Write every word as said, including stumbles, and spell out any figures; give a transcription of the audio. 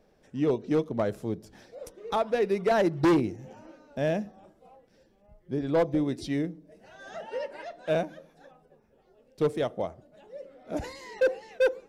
Yoke, yoke my foot. I beg the guy day. Eh? May the Lord be with you. Eh? Tofiakwa.